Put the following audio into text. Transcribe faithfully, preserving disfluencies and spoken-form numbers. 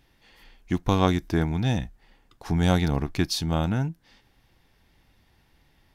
육박하기 때문에 구매하기는 어렵겠지만은